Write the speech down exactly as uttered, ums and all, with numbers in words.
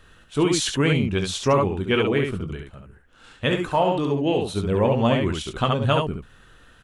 So he screamed and struggled to get away from the big hunter, and he called to the wolves in their own language to come and help him.